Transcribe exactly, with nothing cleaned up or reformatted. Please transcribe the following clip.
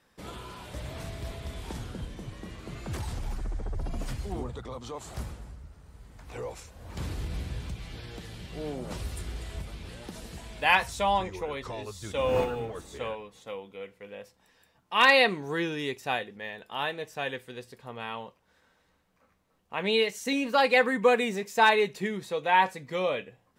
Ooh. Were the gloves off? They're off. Ooh. That song choice is so, so, so good for this. I am really excited, man. I'm excited for this to come out. I mean, it seems like everybody's excited too, so that's good.